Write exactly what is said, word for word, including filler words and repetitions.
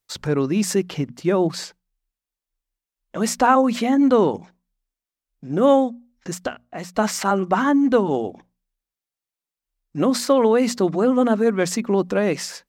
pero dice que Dios no está oyendo, no está, está salvando. No solo esto, vuelvan a ver versículo tres.